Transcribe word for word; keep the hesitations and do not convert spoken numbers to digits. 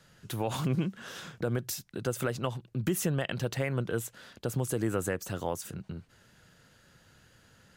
worden, damit das vielleicht noch ein bisschen mehr Entertainment ist. Das muss der Leser selbst herausfinden.